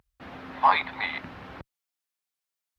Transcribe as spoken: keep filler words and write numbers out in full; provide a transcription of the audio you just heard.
Find me.